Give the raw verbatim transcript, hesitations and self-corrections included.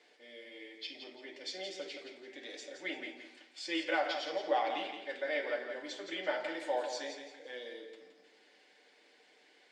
eh, cinque buchetti a sinistra, cinque buchetti a destra. Quindi se i bracci sono uguali, per la regola che abbiamo visto prima, anche le forze eh,